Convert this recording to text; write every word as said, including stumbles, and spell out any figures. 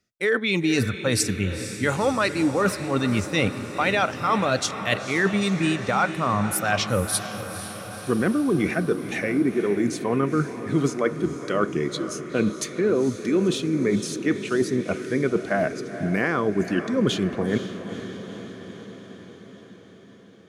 Airbnb is the place to be. Your home might be worth more than you think. Find out how much at airbnb.com slash host. Remember when you had to pay to get a lead's phone number? It was like the dark ages, until Deal Machine made skip tracing a thing of the past. Now, with your Deal Machine plan,